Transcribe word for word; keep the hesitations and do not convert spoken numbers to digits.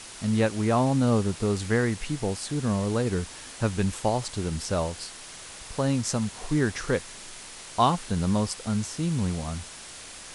and yet we all know that those very people sooner or later have been false to themselves, playing some queer trick, often the most unseemly one.